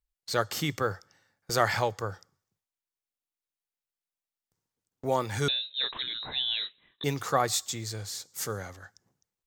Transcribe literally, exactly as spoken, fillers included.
as our keeper, as our helper. One who in Christ Jesus forever.